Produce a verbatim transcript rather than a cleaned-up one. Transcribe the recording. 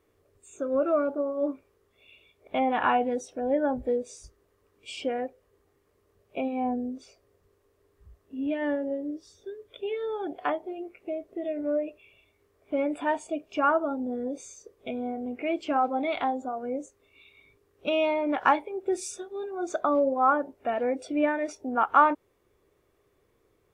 so adorable, and I just really love this ship, and yeah, they're so cute. I think they did a really fantastic job on this, and a great job on it as always. And I think this one was a lot better, to be honest, than the on